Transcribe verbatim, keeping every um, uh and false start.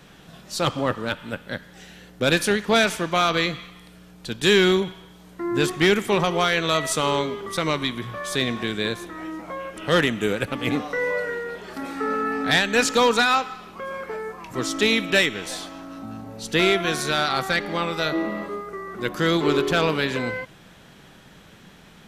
somewhere around there. But it's a request for Bobby to do this beautiful Hawaiian love song. Some of you have seen him do this, heard him do it, I mean. And this goes out for Steve Davis. Steve is, uh, I think, one of the, the crew with the television